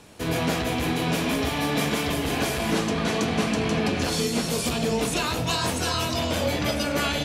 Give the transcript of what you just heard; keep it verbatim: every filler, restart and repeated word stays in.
Ya quinientos años han pasado y no cerráis